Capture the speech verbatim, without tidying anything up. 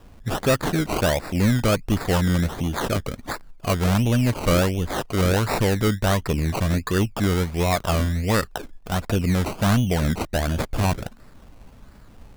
The structure itself loomed up before me in a few seconds. A rambling affair with square-shouldered balconies and a great deal of wrought iron work, after the most flamboyant Spanish pattern.